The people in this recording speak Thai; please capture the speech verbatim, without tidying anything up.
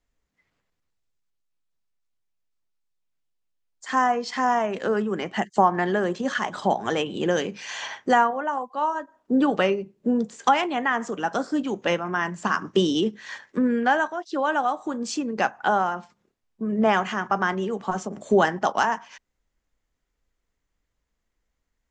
ใช่ ๆ เออ อยู่ในแพลตฟอร์มนั้นเลยที่ขายของ อะไรอย่างงี้เลย แล้วเราก็อยู่ไป อืม ส เอ๊ย อันเนี้ยนานสุดแล้ว ก็คืออยู่ไปประมาณ สาม ปี อืม แล้วเราก็คิดว่า เราก็คุ้นชินกับ เอ่อ อืม แนวทางประมาณนี้อยู่พอสมควร แต่ว่า